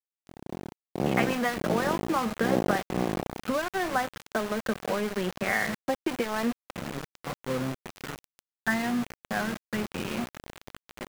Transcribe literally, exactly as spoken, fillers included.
I mean, the oil smells good, but whoever likes the look of oily hair, what you doing? I am so sleepy.